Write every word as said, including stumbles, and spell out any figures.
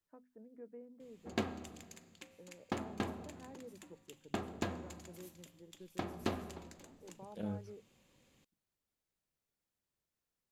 Taksim'in göbeğindeydi. Ee, her yere çok yakın. Fransa'da vezneleri göz önünde. E, Bağ Evet. Mali